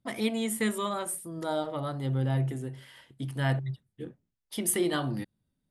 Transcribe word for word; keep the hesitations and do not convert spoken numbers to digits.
Ama en iyi sezon aslında falan diye böyle herkesi ikna etmeye çalışıyor. Kimse inanmıyor.